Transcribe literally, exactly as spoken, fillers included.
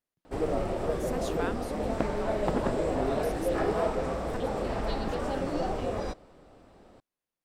Sage-femme.